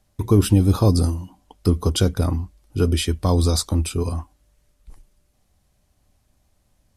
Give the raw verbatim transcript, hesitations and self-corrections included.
Tylko już nie wychodzę, tylko czekam, żeby się pauza skończyła.